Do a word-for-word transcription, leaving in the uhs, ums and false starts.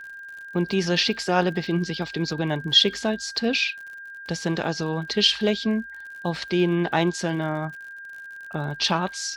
Und diese Schicksale befinden sich auf dem sogenannten Schicksalstisch. Das sind also Tischflächen, auf denen einzelne äh, Charts